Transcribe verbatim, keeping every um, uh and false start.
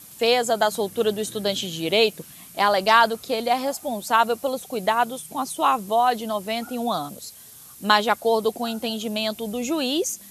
defesa da soltura do estudante de Direito, é alegado que ele é responsável pelos cuidados com a sua avó de noventa e um anos. Mas, de acordo com o entendimento do juiz,